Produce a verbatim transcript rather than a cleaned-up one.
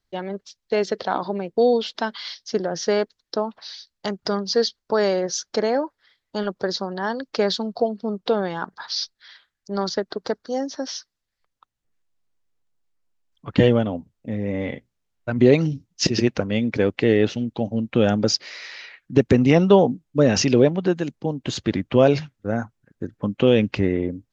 Obviamente ese trabajo me gusta, si lo acepto. Entonces, pues creo en lo personal que es un conjunto de ambas. No sé tú qué piensas. Ok, bueno, eh, también, sí, sí, también creo que es un conjunto de ambas. Dependiendo, bueno, si lo vemos desde el punto espiritual, ¿verdad? Desde el punto en que